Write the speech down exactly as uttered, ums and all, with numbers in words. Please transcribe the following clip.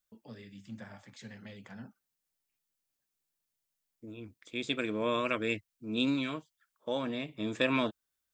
o de distintas afecciones médicas, ¿no? Sí, sí, sí, porque vos ahora ves niños, jóvenes, enfermos